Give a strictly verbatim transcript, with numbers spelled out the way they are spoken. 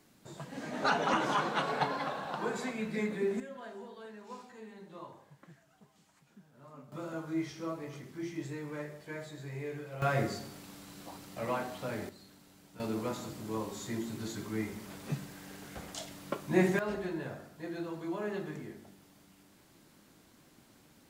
What's it you do down here? Like, what line of work are you in, doll? Another bit of really strong and she pushes the wet tresses of hair out her eyes. Her right clouds. Now the rest of the world seems to disagree. No fella down there. Nobody that'll be worried about you.